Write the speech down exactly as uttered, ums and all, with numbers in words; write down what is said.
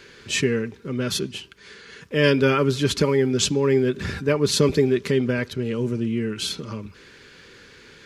shared a message. And uh, I was just telling him this morning that that was something that came back to me over the years. Um,